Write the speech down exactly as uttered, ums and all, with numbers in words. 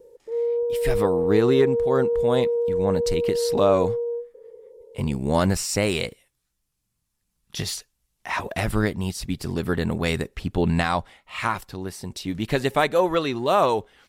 If you have a really important point, you want to take it slow and you want to say it just however it needs to be delivered in a way that people now have to listen to. Because if I go really low,